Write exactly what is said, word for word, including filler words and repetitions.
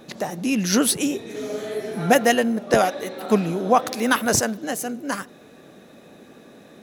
تعديل جزئي بدلا من الكلي، وقت اللي نحن سندنا سندنا